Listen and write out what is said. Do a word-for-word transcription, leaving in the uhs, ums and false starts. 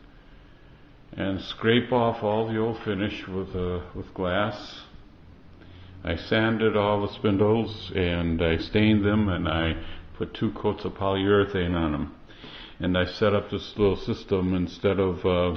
and scrape off all the old finish with, uh, with glass. I sanded all the spindles and I stained them, and I put two coats of polyurethane on them. And I set up this little system. Instead of uh,